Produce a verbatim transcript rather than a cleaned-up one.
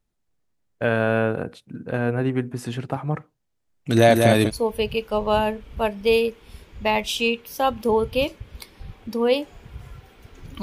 آه آه نادي بيلبس تيشيرت احمر. لاعب في نادي. सोफे के कवर, पर्दे, बेडशीट सब धो के धोए